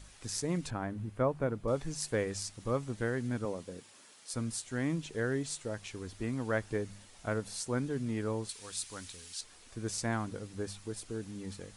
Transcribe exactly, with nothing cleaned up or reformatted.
At the same time, he felt that above his face, above the very middle of it, some strange airy structure was being erected out of slender needles or splinters, to the sound of this whispered music.